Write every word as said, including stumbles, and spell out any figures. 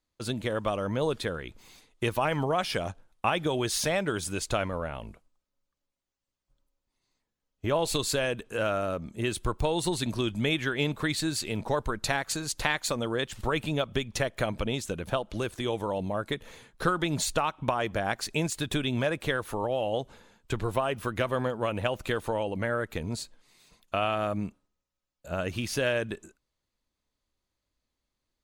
doesn't care about our military. If I'm Russia, I go with Sanders this time around. He also said uh, his proposals include major increases in corporate taxes, tax on the rich, breaking up big tech companies that have helped lift the overall market, curbing stock buybacks, instituting Medicare for all to provide for government-run health care for all Americans. Um, uh, he said